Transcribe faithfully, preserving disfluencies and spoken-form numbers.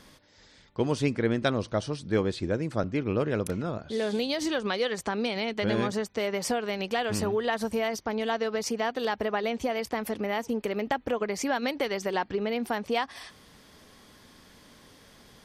¿Cómo se incrementan los casos de obesidad infantil, Gloria López Navas? Los niños y los mayores también, ¿eh? Tenemos ¿Eh? este desorden. Y claro, mm. según la Sociedad Española de Obesidad, la prevalencia de esta enfermedad incrementa progresivamente desde la primera infancia